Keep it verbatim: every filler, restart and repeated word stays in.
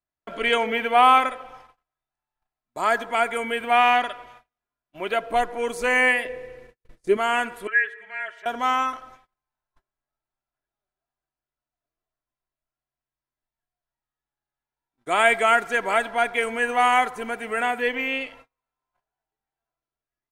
प्रिय उम्मीदवार भाजपा के उम्मीदवार मुजफ्फरपुर से श्रीमान सुरेश कुमार शर्मा, गायघाट से भाजपा के उम्मीदवार श्रीमती वीणा देवी,